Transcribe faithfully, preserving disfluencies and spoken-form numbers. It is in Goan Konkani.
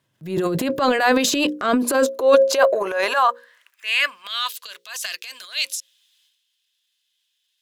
विरोधी पंगडाविशीं आमचो कोच जें उलयलो तें माफ करपासारकें न्हयच.